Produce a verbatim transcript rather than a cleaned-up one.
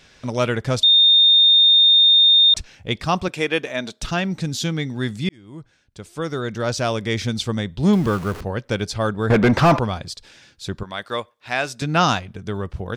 In a letter to customers, a complicated and time-consuming review to further address allegations from a Bloomberg report that its hardware had been compromised. Supermicro has denied the report.